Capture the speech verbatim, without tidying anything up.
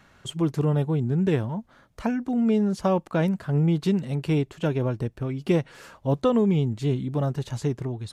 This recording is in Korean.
모습을 드러내고 있는데요. 탈북민 사업가인 강미진 엔케이투자개발 대표, 이게 어떤 의미인지 이분한테 자세히 들어보겠습니다.